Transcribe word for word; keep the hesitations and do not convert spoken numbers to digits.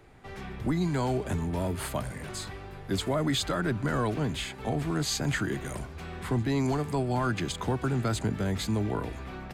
We know and love finance. It's why we started Merrill Lynch over a century ago, from being one of the largest corporate investment banks in the world